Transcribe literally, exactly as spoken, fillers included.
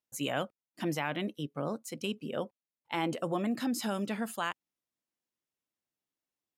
Zio comes out in April. It's a debut. And a woman comes home to her flat